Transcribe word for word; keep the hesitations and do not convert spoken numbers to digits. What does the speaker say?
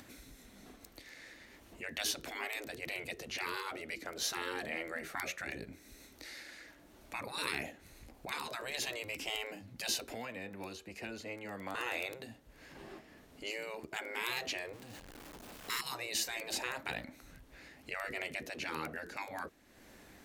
You're disappointed that you didn't get the job. You become sad, angry, frustrated. But why? Well, the reason you became disappointed was because in your mind, you imagined all of these things happening. You're going to get the job, your coworker